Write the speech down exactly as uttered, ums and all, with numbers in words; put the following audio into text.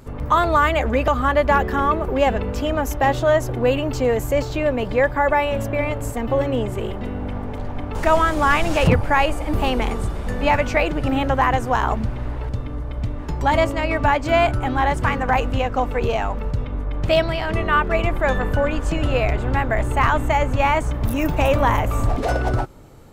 Online at regal honda dot com, we have a team of specialists waiting to assist you and make your car buying experience simple and easy. Go online and get your price and payments. If you have a trade, we can handle that as well. Let us know your budget and let us find the right vehicle for you. Family owned and operated for over forty-two years. Remember, Sal says yes, you pay less.